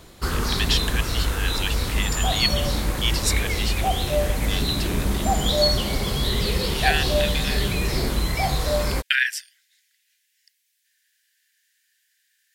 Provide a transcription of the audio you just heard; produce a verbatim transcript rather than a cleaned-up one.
Menschen können nicht in einer solchen Kälte leben. Yetis können nicht in Ja, aber...